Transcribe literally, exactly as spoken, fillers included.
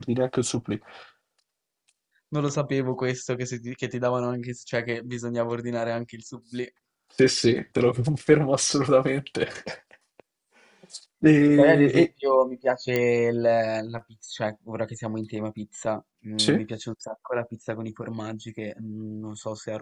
neanche il supplì. Non lo sapevo questo, che, se ti, che ti davano anche, cioè che bisognava ordinare anche il supplì. Sì, sì, te lo confermo assolutamente. Poi ad E, e- esempio mi piace il- la pizza, cioè ora che siamo in tema pizza, mm, sì? mi piace un sacco la pizza con i formaggi che mm, non so se a